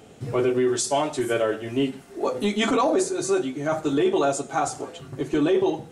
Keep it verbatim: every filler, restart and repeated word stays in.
or that we respond to that are unique? Well, you, you could always say you have the label as a passport. If your label